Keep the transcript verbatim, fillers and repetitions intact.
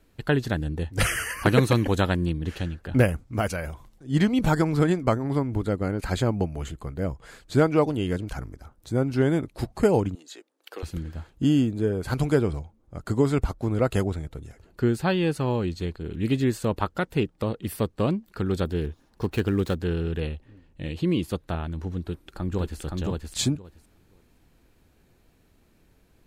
헷갈리질 않는데 네. 박영선 보좌관님 이렇게 하니까. 네, 맞아요. 이름이 박영선인 박영선 보좌관을 다시 한번 모실 건데요. 지난주하고는 얘기가 좀 다릅니다. 지난주에는 국회 어린이집. 그렇습니다. 이 이제 산통 깨져서 그것을 바꾸느라 개고생했던 이야기. 그 사이에서 이제 그 위기질서 바깥에 있더, 있었던 근로자들, 국회 근로자들의 음. 힘이 있었다는 부분도 강조가 됐었죠. 강조가 됐었죠. 진...